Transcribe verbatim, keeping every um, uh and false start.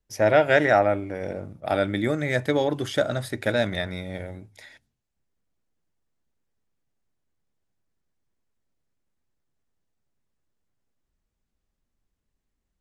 سعرها غالي على ال- على المليون. هي هتبقى برضه الشقة نفس الكلام يعني.